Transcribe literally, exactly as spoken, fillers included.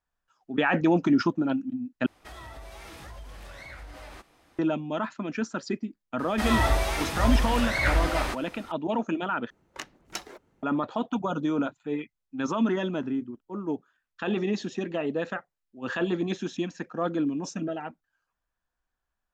وبيعدي ممكن يشوط من من لما راح في مانشستر سيتي الراجل مستواه مش هقول لك تراجع، ولكن ادواره في الملعب. لما تحط جوارديولا في نظام ريال مدريد وتقول له خلي فينيسيوس يرجع يدافع وخلي فينيسيوس يمسك راجل من نص الملعب